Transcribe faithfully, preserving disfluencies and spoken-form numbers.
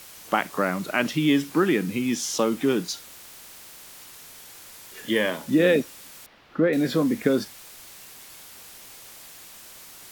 background, and he is brilliant. He is so good. Yeah. Yeah, great in this one because